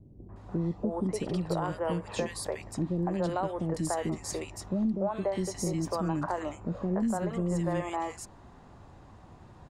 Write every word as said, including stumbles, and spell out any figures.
We will take him to our grave with respect and allow us to decide his fate. One day to place on a calendar. The calendar is very nice.